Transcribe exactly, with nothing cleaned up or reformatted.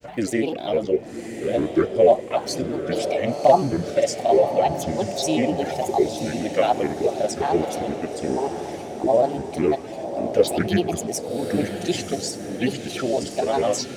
gesehen, also wenn wir absolut nicht ein bombenfest darauf bleiben, zurückziehen durch das Außenregale, durch das Handelsmittel. Und, und das Ergebnis ist gut durch dichtes, richtig hohes Glanz.